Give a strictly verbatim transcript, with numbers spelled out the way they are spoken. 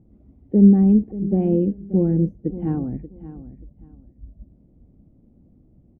The ninth bay forms the tower.